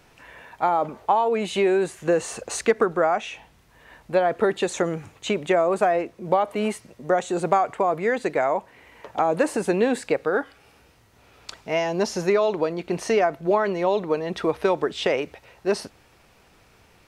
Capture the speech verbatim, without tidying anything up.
Um, always use this Skipper brush that I purchased from Cheap Joe's. I bought these brushes about twelve years ago. Uh, this is a new Skipper, and this is the old one. You can see I've worn the old one into a filbert shape. This